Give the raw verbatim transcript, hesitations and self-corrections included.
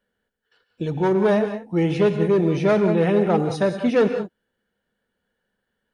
Li gor we wêje divê mijar û lehengan li ser kîjan